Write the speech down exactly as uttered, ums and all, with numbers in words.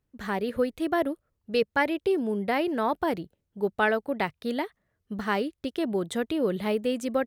ଭାରି ହୋଇଥିବାରୁ ବେପାରୀଟି ମୁଣ୍ଡାଇ ନ ପାରି ଗୋପାଳକୁ ଡାକିଲା, ଭାଇ ଟିକେ ବୋଝଟି ଓହ୍ଲାଇ ଦେଇ ଯିବଟି ।